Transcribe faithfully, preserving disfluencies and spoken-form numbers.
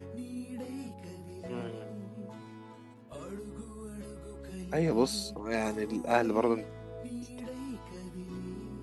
ايوه بص يعني الاهلي برضه